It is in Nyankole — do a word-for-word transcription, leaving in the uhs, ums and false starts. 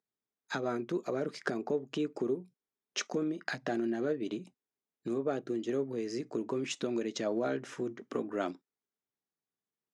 Abantu abarikuhika nk'obukaikuru kikumi ataano na babiri nibo baatungire obuhwezi kuruga omu kitongore kya World Food Programme.